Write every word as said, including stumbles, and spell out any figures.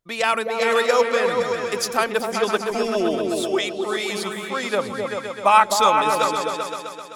Be out in the airy open. It's time to feel the cool, sweet breeze of freedom. Box 'em is the